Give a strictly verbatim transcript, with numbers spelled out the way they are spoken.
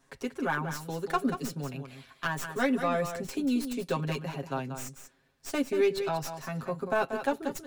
did the rounds for the government this morning, as coronavirus continues to dominate the headlines. Sophie Ridge asked Hancock about the government's